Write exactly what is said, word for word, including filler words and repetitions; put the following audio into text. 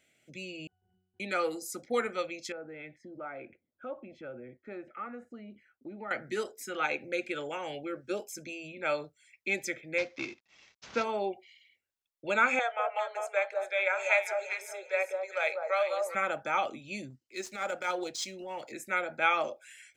be, you know, supportive of each other and to like help each other. Because honestly, we weren't built to like make it alone. We're built to be, you know, interconnected. So when I had my moments back in the day, I had to really sit back and be like, bro, it's not about you. It's not about what you want. It's not about